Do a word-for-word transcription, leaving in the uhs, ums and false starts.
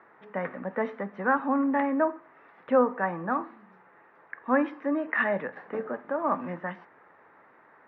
私たちは本来の教会の本質に帰るということを目指し